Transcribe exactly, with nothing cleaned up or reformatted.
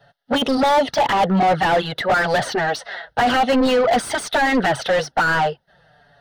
We'd love to add more value to our listeners by having you assist our investors by